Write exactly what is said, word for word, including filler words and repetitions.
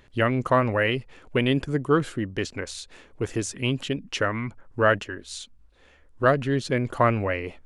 Young Conway went into the grocery business with his ancient chum, Rogers. Rogers and Conway